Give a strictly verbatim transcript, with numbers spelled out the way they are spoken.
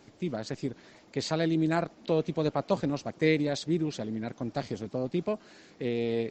activa, es decir, que sale a eliminar todo tipo de patógenos, bacterias, virus, a eliminar contagios de todo tipo, eh,